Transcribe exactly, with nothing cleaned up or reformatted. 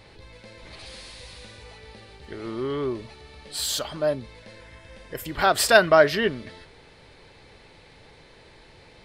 Ooh. Summon. If you have Standby Jin.